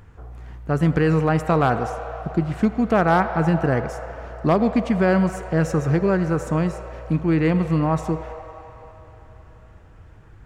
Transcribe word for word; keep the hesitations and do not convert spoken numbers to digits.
das empresas lá instaladas, o que dificultará as entregas. Logo que tivermos essas regularizações, incluiremos no nosso